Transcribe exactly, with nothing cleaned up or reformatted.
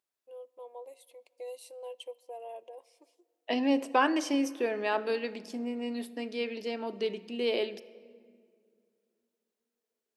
Unutmamalıyız çünkü güneş ışınları çok zararlı. Evet, ben de şey istiyorum ya, böyle bikininin üstüne giyebileceğim o delikli elbis